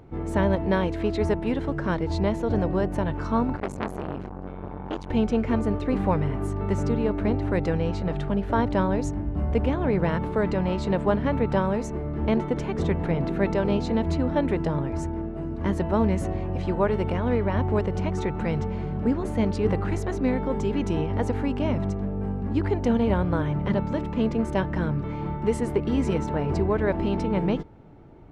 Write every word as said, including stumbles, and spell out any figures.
Silent Night features a beautiful cottage nestled in the woods on a calm Christmas Eve. Each painting comes in three formats: the studio print for a donation of twenty-five dollars, the gallery wrap for a donation of one hundred dollars, and the textured print for a donation of two hundred dollars. As a bonus, if you order the gallery wrap or the textured print, we will send you the Christmas Miracle D V D as a free gift. You can donate online at uplift paintings dot com. This is the easiest way to order a painting and make